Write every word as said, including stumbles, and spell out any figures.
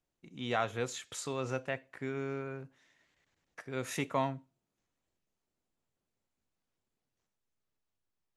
E às vezes pessoas até que, que ficam.